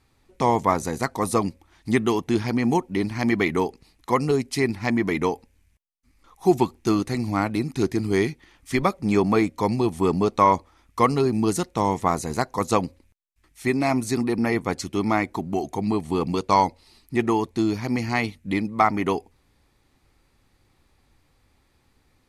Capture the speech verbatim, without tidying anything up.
to và rải rác có dông, nhiệt độ từ hai mươi mốt đến hai mươi bảy độ, có nơi trên hai mươi bảy độ. Khu vực từ Thanh Hóa đến Thừa Thiên Huế, phía Bắc nhiều mây, có mưa vừa mưa to, có nơi mưa rất to và rải rác có dông. Phía Nam riêng đêm nay và chiều tối mai cục bộ có mưa vừa mưa to, nhiệt độ từ hai mươi hai đến ba mươi độ.